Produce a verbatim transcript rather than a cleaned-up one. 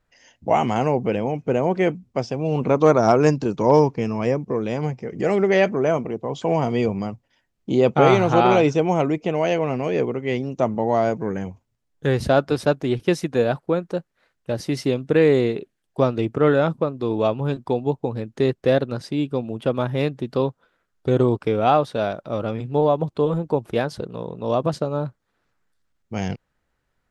Guau, mano, esperemos, esperemos que pasemos un rato agradable entre todos, que no hayan problemas, que yo no creo que haya problemas, porque todos somos amigos, mano. Y después que nosotros le Ajá, decimos a Luis que no vaya con la novia, yo creo que ahí tampoco va a haber problemas. exacto, exacto. Y es que si te das cuenta, casi siempre cuando hay problemas, cuando vamos en combos con gente externa, así, con mucha más gente y todo, pero que va, o sea, ahora mismo vamos todos en confianza, no, no va a pasar nada. Bueno.